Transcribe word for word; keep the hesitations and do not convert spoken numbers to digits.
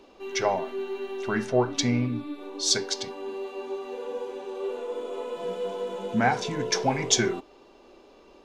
John three fourteen, sixty. Matthew twenty-two,